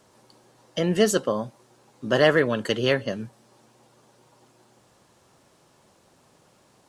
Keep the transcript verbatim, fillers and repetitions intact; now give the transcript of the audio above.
Invisible, but everyone could hear him.